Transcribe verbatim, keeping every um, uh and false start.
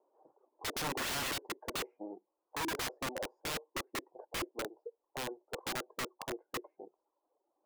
Programmatic declaration these are seen as self-refuting statements and performative contradictions.